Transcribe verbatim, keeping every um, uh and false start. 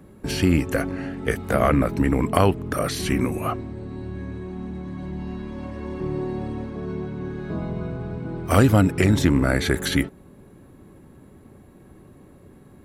Siitä, että annat minun auttaa sinua. Aivan ensimmäiseksi